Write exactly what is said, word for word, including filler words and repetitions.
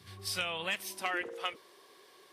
So let's start pumping.